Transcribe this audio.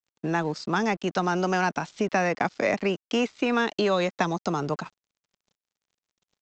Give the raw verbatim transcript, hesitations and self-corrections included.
Ana Guzmán, aquí tomándome una tacita de café riquísima y hoy estamos tomando café.